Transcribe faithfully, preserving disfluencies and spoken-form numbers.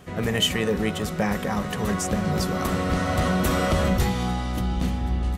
a ministry that reaches back out towards them as well.